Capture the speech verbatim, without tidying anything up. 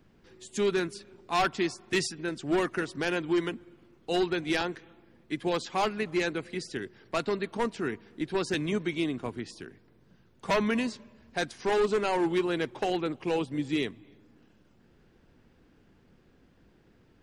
Students, artists, dissidents, workers, men and women, old and young. It was hardly the end of history, but on the contrary, it was a new beginning of history. Communism had frozen our will in a cold and closed museum.